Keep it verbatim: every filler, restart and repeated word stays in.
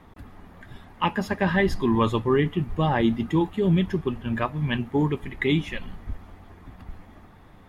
Akasaka High School was operated by the Tokyo Metropolitan Government Board of Education.